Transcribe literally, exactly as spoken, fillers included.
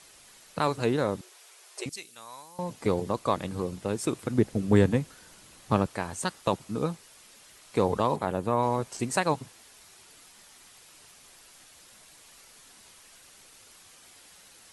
Tao thấy là chính trị nó kiểu nó còn ảnh hưởng tới sự phân biệt vùng miền ấy, hoặc là cả sắc tộc nữa. Kiểu đó có phải là do chính sách không?